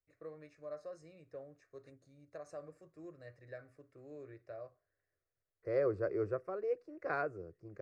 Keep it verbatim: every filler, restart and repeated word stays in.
que provavelmente morar sozinho, então, tipo, eu tenho que traçar o meu futuro, né? Trilhar meu futuro e tal. É, eu já, eu já falei aqui em casa. Aqui em